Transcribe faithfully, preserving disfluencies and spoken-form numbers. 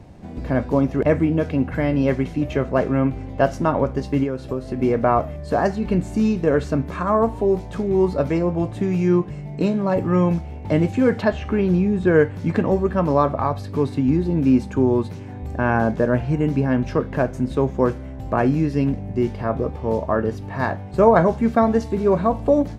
kind of going through every nook and cranny, every feature of Lightroom. That's not what this video is supposed to be about. So as you can see, there are some powerful tools available to you in Lightroom, and if you're a touchscreen user, you can overcome a lot of obstacles to using these tools uh, that are hidden behind shortcuts and so forth by using the Tablet Pro Artist Pad. So I hope you found this video helpful.